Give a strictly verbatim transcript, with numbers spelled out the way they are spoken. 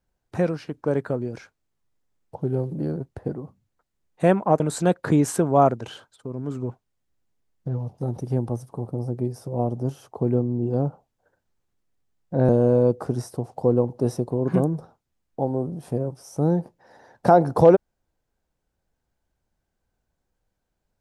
Peru şıkları kalıyor. Kolombiya ve Peru. Hem Atlantik'e kıyısı vardır. Sorumuz bu. Hem Atlantik hem Pasifik okyanusu kıyısı vardır. Kolombiya. Ee, Kristof Kolomb desek oradan. Onu şey yapsak. Kanka Kolombiya